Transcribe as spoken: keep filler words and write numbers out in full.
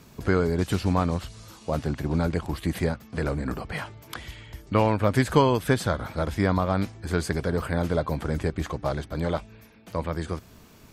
Europeo de Derechos Humanos o ante el Tribunal de Justicia de la Unión Europea. Don Francisco César García Magán es el secretario general de la Conferencia Episcopal Española. Don Francisco